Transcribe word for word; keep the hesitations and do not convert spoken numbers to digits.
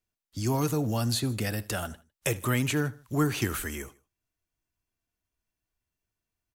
You're the ones who get it done. At Grainger, we're here for you.